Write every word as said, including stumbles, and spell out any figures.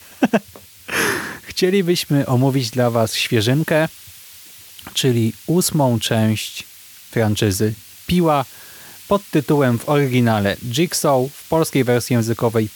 chcielibyśmy omówić dla was świeżynkę, czyli ósmą część franczyzy Piła pod tytułem w oryginale Jigsaw, w polskiej wersji językowej